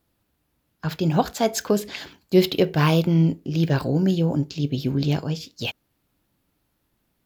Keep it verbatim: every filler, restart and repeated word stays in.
Auf den Hochzeitskuss dürft ihr beiden, lieber Romeo und liebe Julia, euch jetzt